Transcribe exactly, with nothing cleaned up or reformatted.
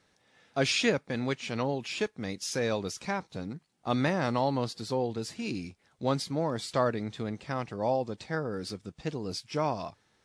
A ship in which an old shipmate sailed as captain, a man almost as old as he, once more starting to encounter all the terrors of the pitiless jaw.